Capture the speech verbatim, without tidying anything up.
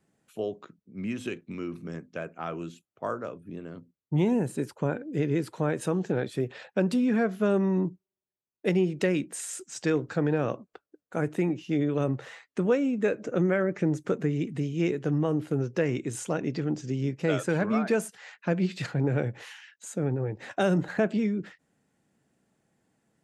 folk music movement that I was part of, you know. Yes, it's quite, it is quite something actually. And do you have um, any dates still coming up? I think you, um, the way that Americans put the the year, the month, and the date is slightly different to the U K. That's so have right. you just have you? I know, so annoying. Um, have you